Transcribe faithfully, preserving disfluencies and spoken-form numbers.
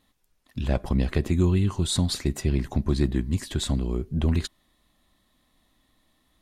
La première catégorie recense les terrils composés de mixtes cendreux dont l'exploitation